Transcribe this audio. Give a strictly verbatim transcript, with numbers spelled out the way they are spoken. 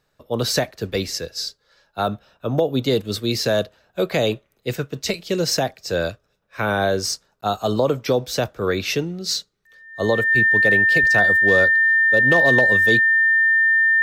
on a sector basis. Um, and what we did was we said, okay, if a particular sector has uh, a lot of job separations, a lot of people getting kicked out of work, but not a lot of vacancies,